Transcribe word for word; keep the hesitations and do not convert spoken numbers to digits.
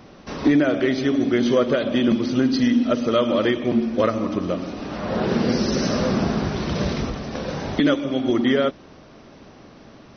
ina gaishe ku gaisuwa ta addinin musulunci. Assalamu alaikum wa rahmatullah. Ina kuma godiya